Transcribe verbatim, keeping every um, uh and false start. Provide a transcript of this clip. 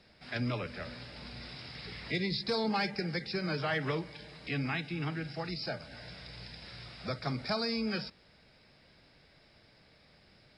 and military. It is still my conviction, as I wrote in nineteen forty-seven, the compelling